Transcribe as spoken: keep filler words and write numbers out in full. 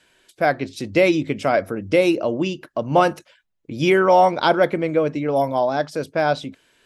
package today. You can try it for a day, a week, a month, a year long. I'd recommend going with the year long all access pass. You